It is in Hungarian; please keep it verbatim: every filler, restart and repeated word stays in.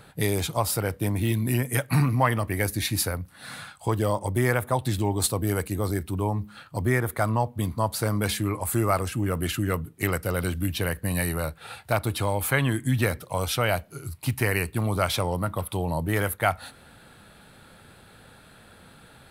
és azt szeretném hinni, mai napig ezt is hiszem, hogy a, a bé er ef ká, ott is dolgoztam évekig, azért tudom, a bé er ef ká nap mint nap szembesül a főváros újabb és újabb életellenes bűncselekményeivel. Tehát, hogyha a Fenyő ügyet a saját kiterjedt nyomozásával megkapta volna a bé er ef ká,